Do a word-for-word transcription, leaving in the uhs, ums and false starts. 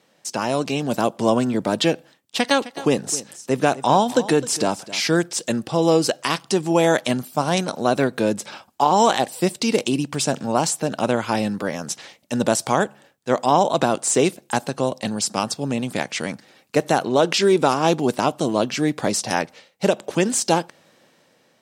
Style game without blowing your budget? Check out Quince. They've got all the good stuff, shirts and polos, activewear, and fine leather goods, all at fifty to eighty percent less than other high-end brands. And the best part? They're all about safe, ethical, and responsible manufacturing. Get that luxury vibe without the luxury price tag. Hit up quince dot com.